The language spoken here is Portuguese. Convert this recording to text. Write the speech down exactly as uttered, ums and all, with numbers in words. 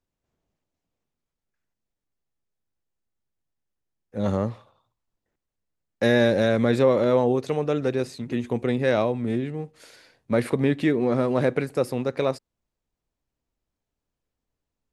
Aham. É, é, mas é é uma outra modalidade assim que a gente compra em real mesmo, mas ficou meio que uma, uma representação daquela